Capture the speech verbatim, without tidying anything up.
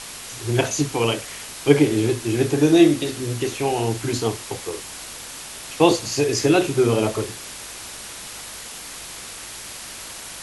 Merci pour la... Ok, je vais, je vais te donner une, une question plus simple pour toi. Je pense que celle-là, tu devrais la connaître.